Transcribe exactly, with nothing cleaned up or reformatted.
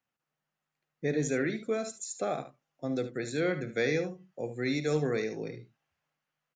It is a request stop on the preserved Vale of Rheidol Railway.